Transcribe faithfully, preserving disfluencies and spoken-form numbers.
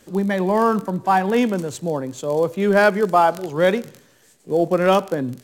We may learn from Philemon this morning. So if you have your Bibles ready, we'll open it up and